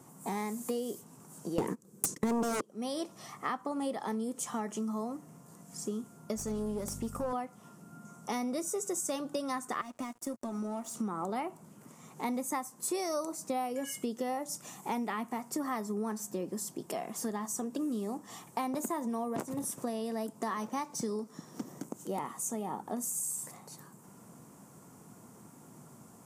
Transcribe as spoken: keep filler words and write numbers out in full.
and they, yeah, and they made, Apple made a new charging hole. See, it's a new U S B cord, and this is the same thing as the iPad two but more smaller. And this has two stereo speakers, and the iPad two has one stereo speaker, so that's something new. And this has no Retina display like the iPad two. Yeah, so yeah, let's